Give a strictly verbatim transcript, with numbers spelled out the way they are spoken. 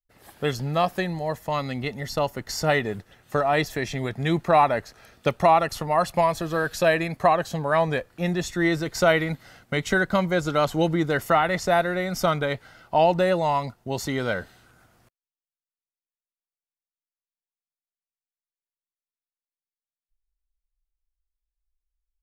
There's nothing more fun than getting yourself excited for ice fishing with new products. The products from our sponsors are exciting. Products from around the industry is exciting. Make sure to come visit us. We'll be there Friday, Saturday, and Sunday all day long. We'll see you there.